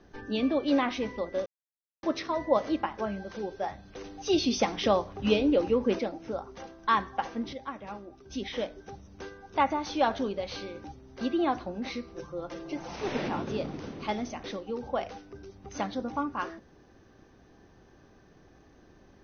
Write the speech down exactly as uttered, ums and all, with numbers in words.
年度应纳税所得不超过一百万元的部分，继续享受原有优惠政策，按百分之二点五计税。大家需要注意的是，一定要同时符合这四个条件，才能享受优惠。享受的方法